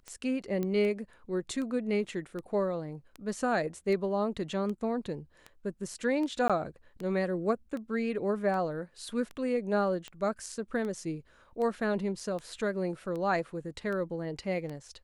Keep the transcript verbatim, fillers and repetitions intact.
Skeet and Nig were too good-natured for quarreling. Besides, they belonged to John Thornton. But the strange dog, no matter what the breed or valor, swiftly acknowledged Buck's supremacy or found himself struggling for life with a terrible antagonist.